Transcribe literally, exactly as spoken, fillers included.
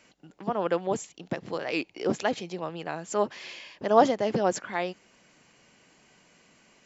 one of the most impactful, like it was life changing for me lah. So when I watched the entire film I was crying